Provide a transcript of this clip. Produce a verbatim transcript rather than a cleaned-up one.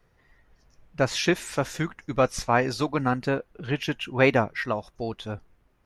Das Schiff verfügt über zwei sogenannte Rigid-Raider-Schlauchboote.